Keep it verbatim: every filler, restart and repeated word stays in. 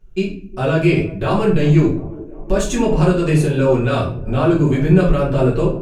అలాగే డామన్ డయ్యు పశ్చిమ భారతదేశంలో ఉన్న నాలుగు విభిన్న ప్రాంతాలతో